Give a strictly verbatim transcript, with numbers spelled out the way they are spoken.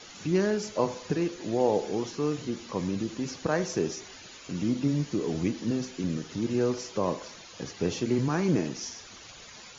Fears of trade war also hit commodities prices, leading to a weakness in material stocks, especially miners.